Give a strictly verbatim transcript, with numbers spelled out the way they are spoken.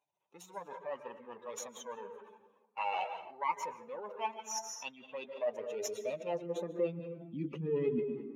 This is one of those cards that if you were to play some sort of uh, lots of no effects, and you played cards like Jace's Phantasm or something, you could